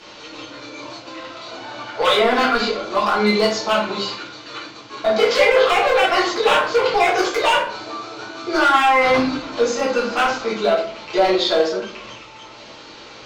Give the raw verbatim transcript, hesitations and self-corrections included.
Oh, ihr erinnert euch noch an den letzten Part, wo ich... Habt ihr zehn Schritte, dann ist glatt, sofort ist glatt! Nein, das hätte fast geklappt. Geile Scheiße.